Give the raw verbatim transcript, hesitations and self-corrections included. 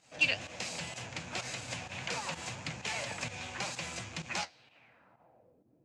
切る。